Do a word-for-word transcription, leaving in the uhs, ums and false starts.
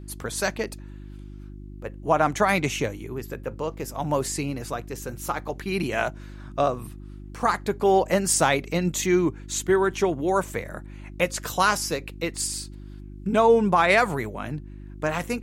per second. But what I'm trying to show you is that the book is almost seen as like this encyclopedia of practical insight into spiritual warfare. It's classic. It's known by everyone. But I think